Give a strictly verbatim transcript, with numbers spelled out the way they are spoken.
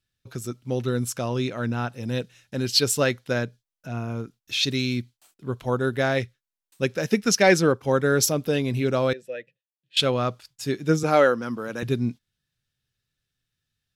because Mulder and Scully are not in it. And it's just like that uh, shitty reporter guy. Like, I think this guy's a reporter or something. And he would always like show up to, this is how I remember it. I didn't,